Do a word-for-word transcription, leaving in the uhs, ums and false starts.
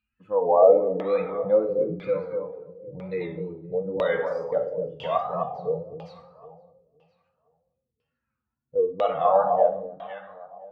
for a while. You don't really notice it until one day you wonder why it's got so much hot. So it was about an hour and a half.